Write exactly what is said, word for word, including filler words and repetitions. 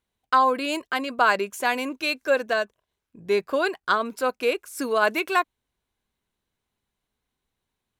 आवडीन आनी बारीकसाणीन केक करतात, देखून आमचो केक सुवादीक लागता.